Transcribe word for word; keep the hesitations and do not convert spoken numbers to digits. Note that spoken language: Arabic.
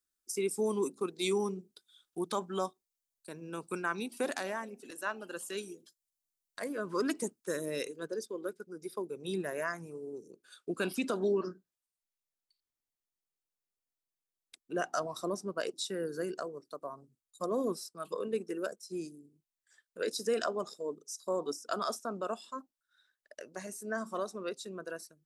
تليفون واكورديون وطبلة. كان كنا عاملين فرقة يعني في الإذاعة المدرسية. أيوة بقول لك كانت المدارس والله كانت نظيفة وجميلة يعني و... وكان في طابور. لا ما خلاص ما بقتش زي الأول طبعا، خلاص ما بقول لك دلوقتي ما بقتش زي الأول خالص خالص. أنا أصلا بروحها بحس إنها خلاص ما بقتش المدرسة.